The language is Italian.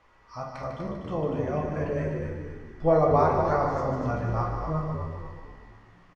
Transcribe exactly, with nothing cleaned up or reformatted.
Ha tradotto le opere "Può la barca affondare l'acqua?